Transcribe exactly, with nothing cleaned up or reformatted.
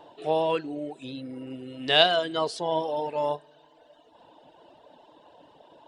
قالوا إنا نصارى